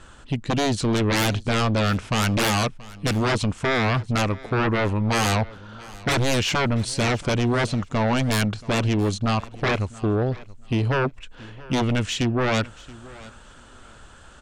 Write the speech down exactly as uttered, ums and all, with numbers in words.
He could easily ride down there and find out. It wasn't far, not a quarter of a mile, but he assured himself that he wasn't going and that he was not quite a fool. He hoped, even if she would.